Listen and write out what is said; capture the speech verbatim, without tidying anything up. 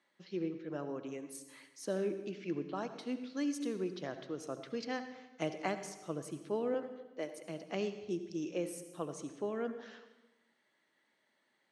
hearing from our audience. So if you would like to, please do reach out to us on Twitter at A P S Policy Forum, that's at A P P S Policy Forum,